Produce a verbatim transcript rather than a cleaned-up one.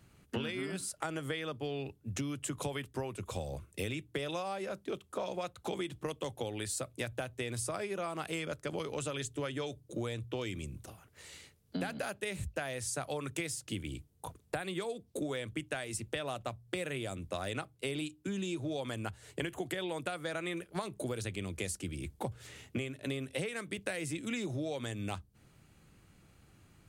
Players mm-hmm. unavailable due to COVID protocol. Eli pelaajat, jotka ovat COVID-protokollissa ja täten sairaana eivätkä voi osallistua joukkueen toimintaan. Mm-hmm. Tätä tehtäessä on keskiviikko. Tämän joukkueen pitäisi pelata perjantaina, eli ylihuomenna. Ja nyt kun kello on tämän verran, niin Vancouverissakin on keskiviikko. Niin, niin heidän pitäisi ylihuomenna